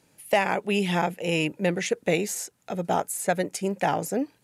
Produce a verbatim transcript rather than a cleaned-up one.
that we have a membership base of about seventeen thousand.